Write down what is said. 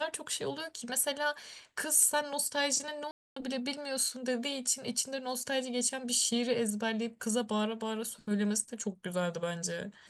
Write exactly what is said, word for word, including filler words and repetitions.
çok şey oluyor ki. Mesela kız sen nostaljinin ne olduğunu bile bilmiyorsun dediği için içinde nostalji geçen bir şiiri ezberleyip kıza bağıra bağıra söylemesi de çok güzeldi bence.